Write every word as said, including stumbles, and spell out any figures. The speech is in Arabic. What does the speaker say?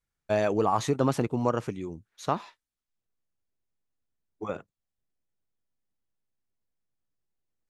آه، والعصير ده مثلا يكون مره في اليوم، صح؟ و...